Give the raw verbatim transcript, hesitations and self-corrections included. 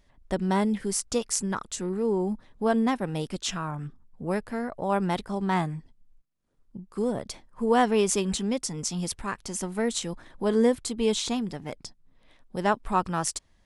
The man who sticks not to rule will never make a charm, worker or medical man. Good. Whoever is intermittent in his practice of virtue will live to be ashamed of it. Without prognost,